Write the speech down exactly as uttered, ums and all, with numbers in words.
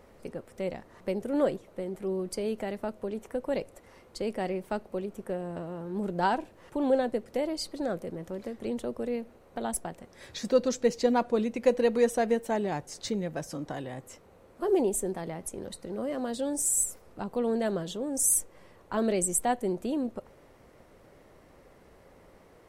Adică puterea pentru noi, pentru cei care fac politică corect. Cei care fac politică murdar pun mâna pe putere și prin alte metode, prin jocuri pe la spate. Și totuși pe scena politică trebuie să aveți aliați. Cine vă sunt aliați? Oamenii sunt aliații noștri. Noi am ajuns acolo unde am ajuns, am rezistat în timp.